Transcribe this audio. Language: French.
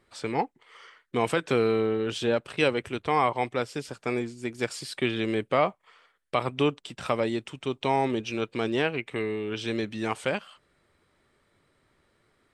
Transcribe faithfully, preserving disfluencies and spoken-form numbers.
forcément. Mais en fait, euh, j'ai appris avec le temps à remplacer certains ex- exercices que j'aimais pas par d'autres qui travaillaient tout autant, mais d'une autre manière et que j'aimais bien faire.